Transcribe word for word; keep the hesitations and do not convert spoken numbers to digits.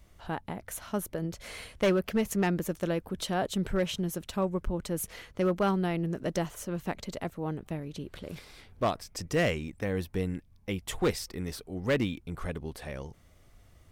her ex-husband. They were committee members of the local church, and parishioners have told reporters they were well known and that the deaths have affected everyone very deeply. But today there has been a twist in this already incredible tale.